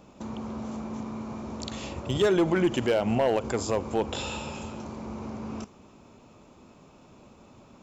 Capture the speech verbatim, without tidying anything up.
Я люблю тебя молокозавод.